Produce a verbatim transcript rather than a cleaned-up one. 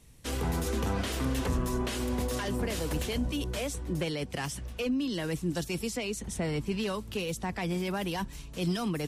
Alfredo Vicenti es de letras. En mil novecientos dieciséis se decidió que esta calle llevaría el nombre